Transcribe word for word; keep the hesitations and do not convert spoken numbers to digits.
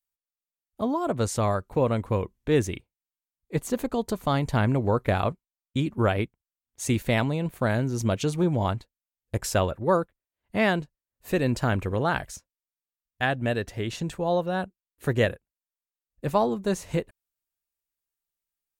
A lot of us are quote-unquote busy. It's difficult to find time to work out, eat right, see family and friends as much as we want, excel at work, and fit in time to relax. Add meditation to all of that? Forget it. If all of this hit